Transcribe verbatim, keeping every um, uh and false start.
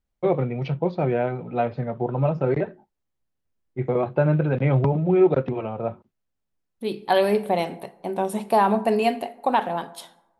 Luego aprendí muchas cosas, había, la de Singapur no me la sabía y fue bastante entretenido, un juego muy educativo, la verdad. Sí, algo diferente. Entonces quedamos pendientes con la revancha.